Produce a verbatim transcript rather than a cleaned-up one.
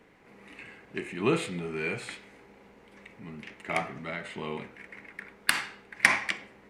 If you listen to this, I'm going to cock it back slowly.